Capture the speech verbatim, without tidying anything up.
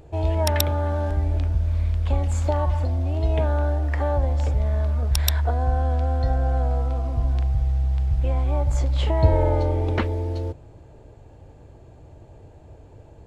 Can't stop the neon colors now. Oh, yeah, it's a trend.